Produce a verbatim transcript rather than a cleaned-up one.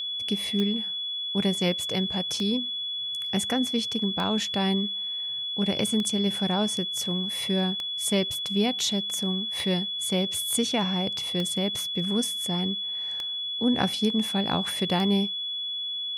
Gefühl oder Selbstempathie als ganz wichtigen Baustein oder essentielle Voraussetzung für Selbstwertschätzung, für Selbstsicherheit, für Selbstbewusstsein und auf jeden Fall auch für deine